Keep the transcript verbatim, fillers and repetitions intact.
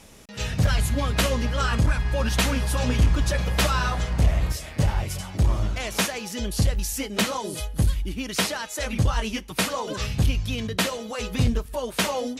Nice one, Goldie line, rap for the streets, homie, you can check the file. That's nice one. S A's in them Chevy sitting low. You hear the shots, everybody hit the flow. Kick in the dough, wave in the fofo.